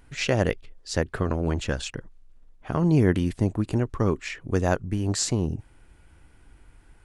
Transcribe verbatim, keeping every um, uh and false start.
"Shattuck," said Colonel Winchester, "how near do you think we can approach without being seen?"